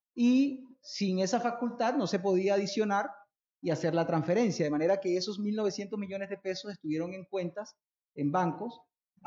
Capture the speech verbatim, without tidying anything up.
y sin esa facultad no se podía adicionar y hacer la transferencia, de manera que esos mil novecientos millones de pesos estuvieron en cuentas, en bancos,